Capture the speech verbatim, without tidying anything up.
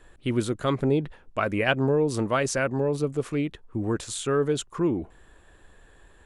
He was accompanied by the admirals and vice-admirals of the fleet, who were to serve as crew.